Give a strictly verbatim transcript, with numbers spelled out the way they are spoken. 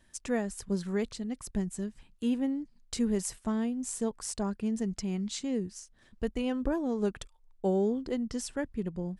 dress was rich and expensive, even to his fine silk stockings and tan shoes, but the umbrella looked old and disreputable.